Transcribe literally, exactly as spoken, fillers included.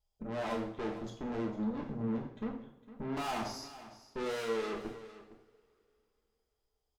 não é algo que eu costumo ouvir muito, mas é,